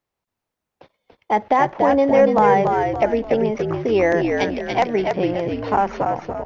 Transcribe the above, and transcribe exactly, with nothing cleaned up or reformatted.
At that point in their lives, everything is clear and everything is possible.